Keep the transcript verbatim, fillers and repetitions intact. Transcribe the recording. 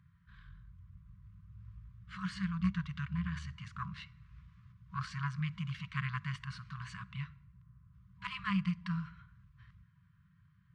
Forse l'udito ti tornerà se ti sgonfi. O se la smetti di ficcare la testa sotto la sabbia. Prima hai detto